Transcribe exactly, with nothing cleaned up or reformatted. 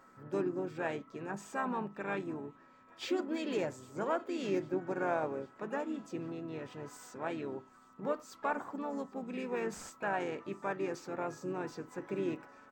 вдоль лужайки на самом краю. Чудный лес, золотые дубравы, подарите мне нежность свою. Вот спорхнула пугливая стая, и по лесу разносится крик: